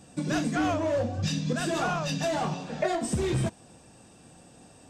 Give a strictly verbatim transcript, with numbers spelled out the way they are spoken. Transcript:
Let's go! Let's go! M C